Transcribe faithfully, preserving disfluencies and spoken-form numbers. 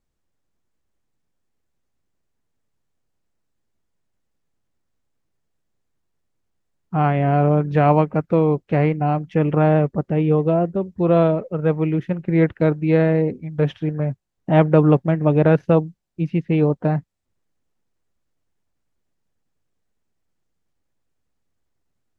हाँ यार, और जावा का तो क्या ही नाम चल रहा है, पता ही होगा। तो पूरा रेवोल्यूशन क्रिएट कर दिया है इंडस्ट्री में। ऐप डेवलपमेंट वगैरह सब इसी से ही होता है।